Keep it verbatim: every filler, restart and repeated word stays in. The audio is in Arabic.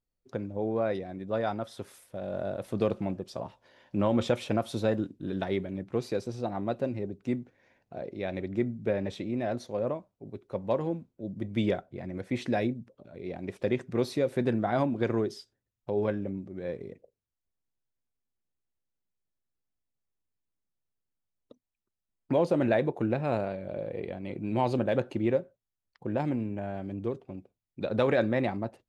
ان هو يعني ضيع نفسه في في دورتموند بصراحه. ان هو ما شافش نفسه زي اللعيبه. ان بروسيا اساسا عامه هي بتجيب، يعني بتجيب ناشئين عيال صغيره وبتكبرهم وبتبيع. يعني ما فيش لعيب يعني في تاريخ بروسيا فضل معاهم غير رويس. هو اللي م- معظم اللعيبه كلها، يعني معظم اللعيبه الكبيره كلها من من دورتموند. ده دوري الماني عامه.